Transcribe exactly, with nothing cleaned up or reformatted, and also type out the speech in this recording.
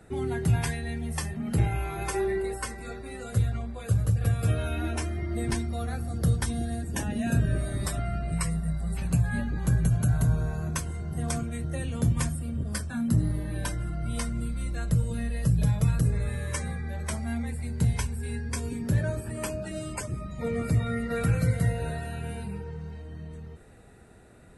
Con la clave de mi celular, que si te olvido ya no puedo entrar. De mi corazón tú tienes la llave, y desde entonces nadie puede entrar. Te volviste lo más importante, y en mi vida tú eres la base. Perdóname si te insisto, pero sin ti yo no soy nadie.